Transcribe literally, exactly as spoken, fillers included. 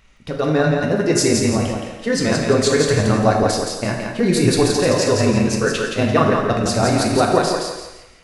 Kept on the man. I never did see anything like it. Here's a man going straight up to heaven on a black horse, and here you see his horse's tail still hanging in this birch, and yonder, up in the sky, you see the black horse.